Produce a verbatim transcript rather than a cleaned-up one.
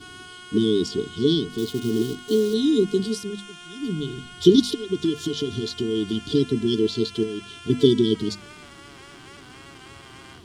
Mary is here. Hello, thanks for coming in. Hello, thank you so much for having me. So let's start with the official history, the Parker Brothers history, what they did was